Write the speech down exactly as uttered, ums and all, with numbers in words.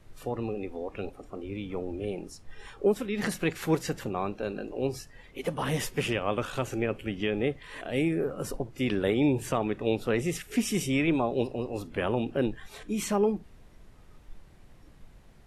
vorming en die wording van, van hierdie jong mens. Ons wil hierdie gesprek voortsit vanaand en, en ons het 'n baie spesiale gas in die ateljee, nee. Hy is op die lyn saam met ons, so hy is fisies hierdie, maar ons, ons, ons bel hom in. Hy sal hom